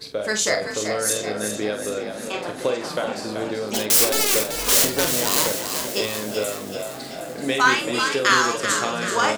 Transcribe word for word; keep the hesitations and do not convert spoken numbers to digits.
expect for sure, right? for to sure, learn it and then be able to, to play as fast as we do and make plays. But he's definitely out there. And um, maybe we still needed some time. What